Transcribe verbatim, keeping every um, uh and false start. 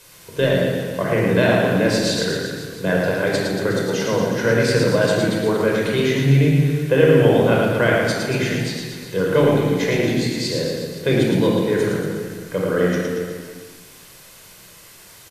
Then, our handing it out when necessary. Mattapan High School Principal Sean Petretti said at last week's Board of Education meeting that everyone will have to practice patience. There are going to be changes, he said. Things will look different. Governor Andrew.